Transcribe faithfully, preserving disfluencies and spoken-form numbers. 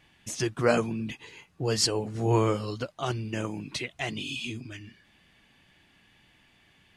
The ground was a world unknown to any human.